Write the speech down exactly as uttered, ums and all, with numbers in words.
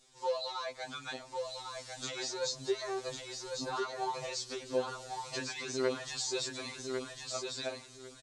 Jesus did, Jesus not want his people to be the religious system, the religious system.